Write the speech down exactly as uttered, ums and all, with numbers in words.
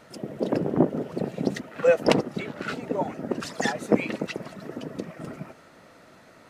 Lift. Keep, keep going. Nice and easy.